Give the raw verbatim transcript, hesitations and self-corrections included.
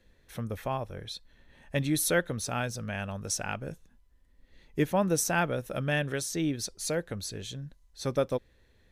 from the fathers, and you circumcise a man on the Sabbath? If on the Sabbath a man receives circumcision, so that the